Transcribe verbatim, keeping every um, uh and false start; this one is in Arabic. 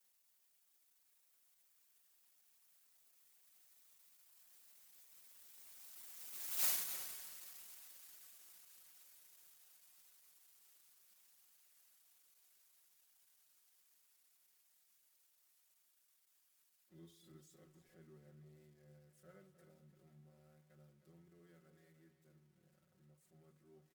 بص السؤال ده حلو يعني آه، فعلا كان عندهم كان عندهم رؤية غنية جدا عن مفهوم الروح.